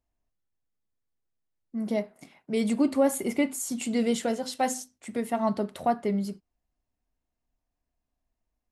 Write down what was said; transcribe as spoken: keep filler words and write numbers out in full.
Ok. Mais du coup, toi, c'est- est-ce que si tu devais choisir, je sais pas si tu peux faire un top trois de tes musiques.